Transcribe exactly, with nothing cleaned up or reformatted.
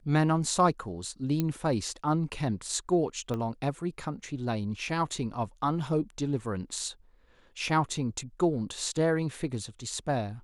Men on cycles, lean-faced, unkempt, scorched along every country lane, shouting of unhoped deliverance, shouting to gaunt, staring figures of despair.